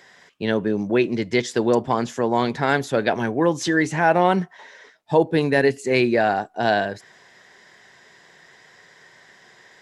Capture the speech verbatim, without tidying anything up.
you know, been waiting to ditch the Wilpons for a long time. So I got my World Series hat on, hoping that it's a, uh, uh,